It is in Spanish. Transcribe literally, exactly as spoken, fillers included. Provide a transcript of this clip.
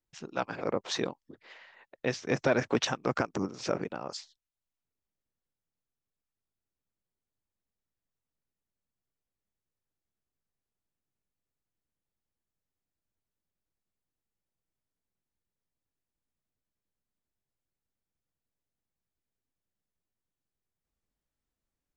Esa es la mejor opción. Es estar escuchando cantos desafinados.